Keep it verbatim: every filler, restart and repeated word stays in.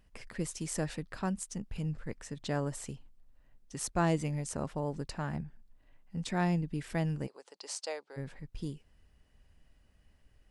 Christy suffered constant pinpricks of jealousy, despising herself all the time, and trying to be friendly with the disturber of her peace.